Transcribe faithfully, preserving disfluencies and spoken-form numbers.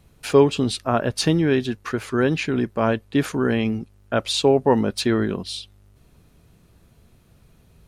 Photons are attenuated preferentially by differing absorber materials.